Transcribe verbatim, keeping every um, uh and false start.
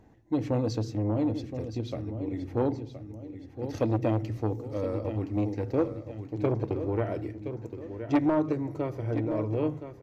ماشي نفس السلم معي نفس الترتيب صعد البوري لفوق وتخلي تانكي فوق أول مية لتر وتربط البوري عليه. جيب مادة مكافحة للأرض